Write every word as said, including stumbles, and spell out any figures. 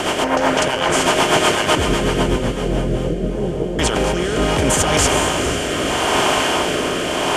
These are clear, concise.